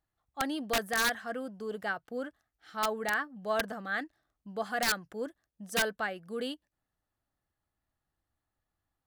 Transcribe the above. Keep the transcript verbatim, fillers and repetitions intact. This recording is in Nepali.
अनि बजारहरू दुर्गापुर, हावडा, बर्धमान, बहरामपुर, जलपाइगुडी